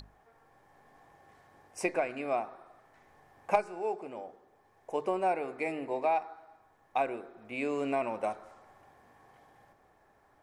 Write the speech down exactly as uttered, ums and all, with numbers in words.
世界には数多くの異なる言語がある理由なのだ。